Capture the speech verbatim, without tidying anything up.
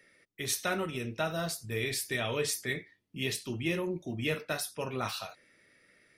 Están orientadas de este a oeste y estuvieron cubiertas por lajas.